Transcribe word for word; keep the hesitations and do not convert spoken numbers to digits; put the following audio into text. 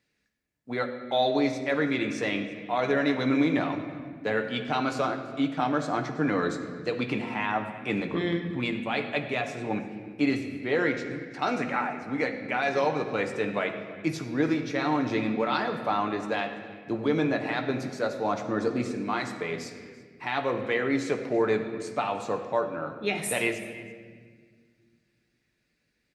We are always, every meeting saying, are there any women we know that are e-commerce e-commerce entrepreneurs that we can have in the group? Mm. We invite a guest as a woman. It is very, tons of guys. We got guys all over the place to invite. It's really challenging. And what I have found is that the women that have been successful entrepreneurs, at least in my space, have a very supportive spouse or partner. Yes. That is